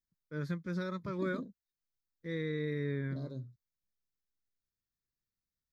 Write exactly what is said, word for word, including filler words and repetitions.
pero siempre se agarran para el huevo. Eh, Claro.